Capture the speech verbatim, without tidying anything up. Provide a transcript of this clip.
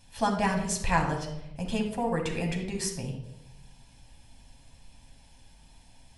flung down his palette, and came forward to introduce me.